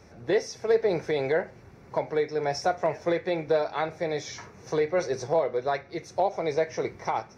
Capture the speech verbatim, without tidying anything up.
This flipping finger completely messed up from flipping the unfinished flippers. It's horrible. Like its often is actually cut.